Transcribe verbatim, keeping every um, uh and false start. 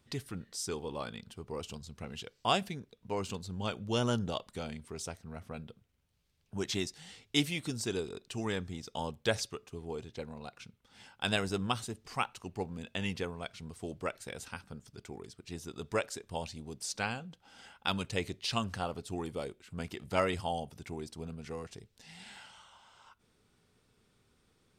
different silver lining to a Boris Johnson premiership. I think Boris Johnson might well end up going for a second referendum, which is if you consider that Tory M Ps are desperate to avoid a general election, and there is a massive practical problem in any general election before Brexit has happened for the Tories, which is that the Brexit Party would stand and would take a chunk out of a Tory vote, which would make it very hard for the Tories to win a majority.